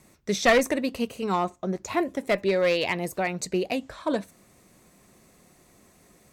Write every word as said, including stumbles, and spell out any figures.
The show is going to be kicking off on the tenth of February and is going to be a colourful